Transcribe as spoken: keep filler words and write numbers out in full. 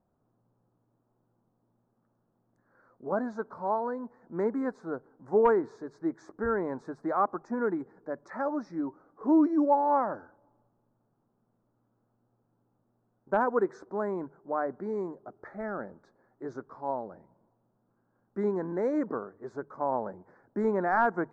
What is a calling? Maybe it's the voice, it's the experience, it's the opportunity that tells you who you are. That would explain why being a parent is a calling. Being a neighbor is a calling. Being an advocate